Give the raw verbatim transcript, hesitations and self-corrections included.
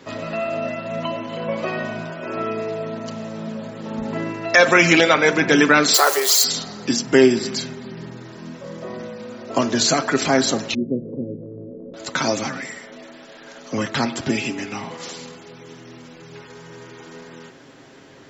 Every healing and every deliverance service is based on the sacrifice of Jesus Christ at Calvary. And we can't pay him enough.